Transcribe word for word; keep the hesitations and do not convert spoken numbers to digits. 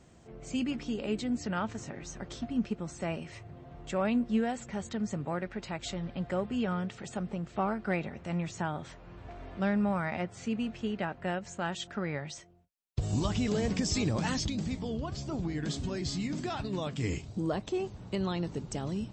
C B P agents and officers are keeping people safe. Join U S Customs and Border Protection and go beyond for something far greater than yourself. Learn more at c b p dot gov slash careers. Lucky Land Casino, asking people, what's the weirdest place you've gotten lucky? Lucky? In line at the deli,